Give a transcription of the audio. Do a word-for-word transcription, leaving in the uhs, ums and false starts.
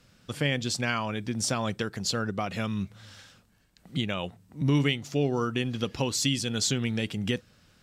the fan just now, and it didn't sound like they're concerned about him, you know, moving forward into the postseason, assuming they can get